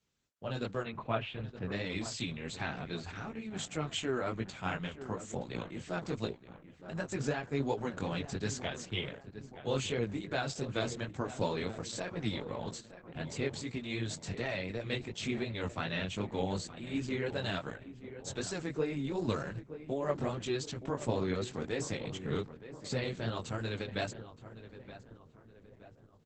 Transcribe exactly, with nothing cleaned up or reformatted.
One of the burning questions today's seniors have is how do you structure a retirement portfolio effectively? And that's exactly what we're going to discuss here. We'll share the best investment portfolio for seventy-year-olds and tips you can use today that make achieving your financial goals easier than ever. Specifically, you'll learn four approaches to portfolios for this age group, safe and alternative investment.